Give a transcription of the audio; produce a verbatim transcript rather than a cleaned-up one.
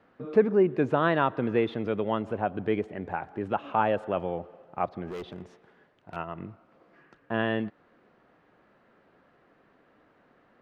Typically, design optimizations are the ones that have the biggest impact. These are the highest level optimizations. Um, and